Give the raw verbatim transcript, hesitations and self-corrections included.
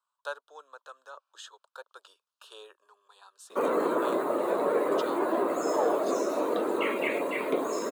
ꯇꯔꯄꯣꯟ ꯃꯇꯝꯗ ꯎꯁꯣꯞ ꯀꯠꯄꯒꯤ ꯈꯦꯔ ꯅꯨꯡ ꯃꯌꯥꯝꯁꯦ